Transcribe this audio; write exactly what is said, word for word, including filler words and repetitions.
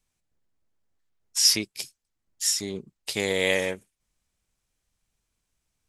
Sí, que- sí, que